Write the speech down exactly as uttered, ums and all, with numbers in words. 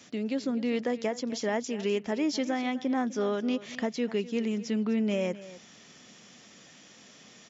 Dungu Sundu da Gachimshirajigri, Tari Shuzan Yankinanzo, Ni Kachuka Kilin Zungunet.